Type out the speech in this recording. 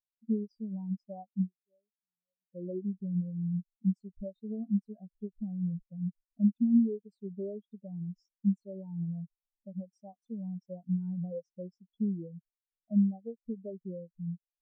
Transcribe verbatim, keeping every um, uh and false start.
Here's your Lancelot and the Lady Jane, and Sir Percival and Sir Ector playing with them, and King Rufus Sir Bors de Ganis, and Sir Lionel, that had sought Sir Lancelot nigh by the space of two years, and never could they hear of him,